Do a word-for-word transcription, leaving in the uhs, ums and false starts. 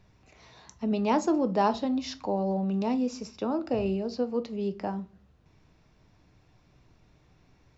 А меня зовут Даша не школа, у меня есть сестренка, ее зовут Вика.